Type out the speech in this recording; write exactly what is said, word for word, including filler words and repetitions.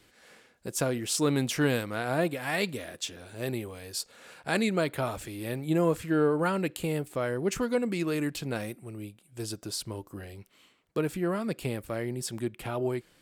That's how you're slim and trim. I, I gotcha. Anyways, I need my coffee. And, you know, if you're around a campfire, which we're going to be later tonight when we visit the smoke ring, but if you're around the campfire, you need some good cowboy